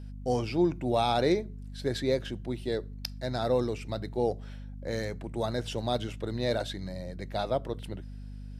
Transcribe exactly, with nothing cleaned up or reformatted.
Ο Ζουλ του Άρη στη θέση έξι που είχε ένα ρόλο σημαντικό ε, που του ανέθεσε ο Μάτζιος Πρεμιέρας είναι δεκάδα πρώτη συμμετοχή.